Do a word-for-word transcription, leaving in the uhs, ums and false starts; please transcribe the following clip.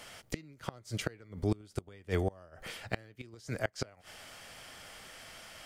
didn't concentrate on the blues the way they were. And if you listen to Exile